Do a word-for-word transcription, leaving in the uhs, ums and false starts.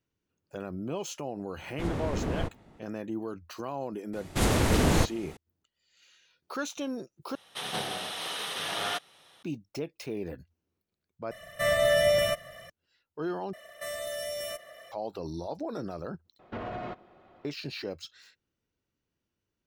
that a millstone were hanged about his neck, and that he were drowned in the sea. Christian, Christian be dictated by or your own called to love one another, relationships